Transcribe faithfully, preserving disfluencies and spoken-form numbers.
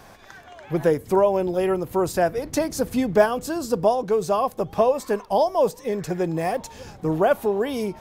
With a throw in later in the first half, it takes a few bounces. The ball goes off the post and almost into the net. The referee